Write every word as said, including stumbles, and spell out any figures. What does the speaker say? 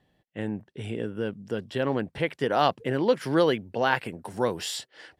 and he the the gentleman picked it up, and it looked really black and gross,